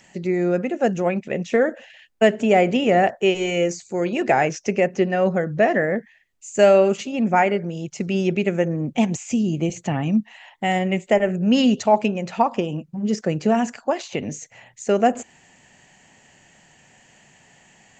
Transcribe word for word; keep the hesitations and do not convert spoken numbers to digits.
to do a bit of a joint venture, but the idea is for you guys to get to know her better. So she invited me to be a bit of an M C this time. And instead of me talking and talking, I'm just going to ask questions. So that's